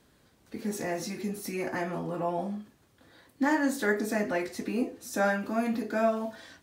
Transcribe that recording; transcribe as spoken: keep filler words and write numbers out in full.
because as you can see, I'm a little not as dark as I'd like to be. So I'm going to go